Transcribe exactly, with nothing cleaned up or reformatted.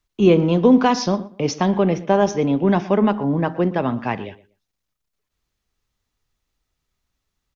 Y en ningún caso están conectadas de ninguna forma con una cuenta bancaria.